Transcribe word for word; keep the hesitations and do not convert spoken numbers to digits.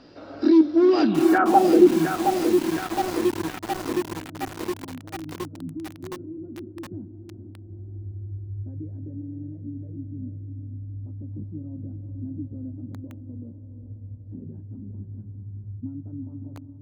ribuan cabang dari cabang dari cabang dari tadi ada nenek-nenek minta izin pakai kursi roda, nanti sudah sampai ke Oktober. Saya datang, Pak Ustaz, mantan pangkos